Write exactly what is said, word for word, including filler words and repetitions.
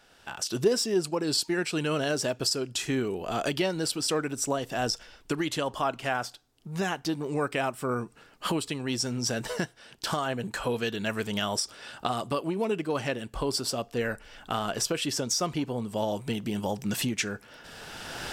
This is what is spiritually known as episode two. Uh, again, this was started its life as the Retail Podcast. That didn't work out for hosting reasons and time and COVID and everything else. Uh, but we wanted to go ahead and post this up there, uh, especially since some people involved may be involved in the future.